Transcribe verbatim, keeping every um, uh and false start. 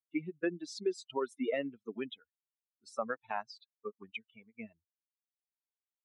She had been dismissed towards the end of the winter. The summer passed, but winter came again.